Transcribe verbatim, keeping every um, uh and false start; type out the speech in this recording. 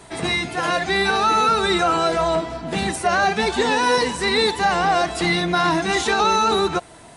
زیتر بیو یارم بی سر بکش زیتر چی محوشو